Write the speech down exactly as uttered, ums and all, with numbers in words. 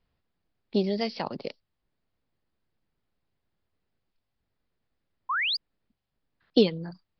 鼻子再小一点。眼呢？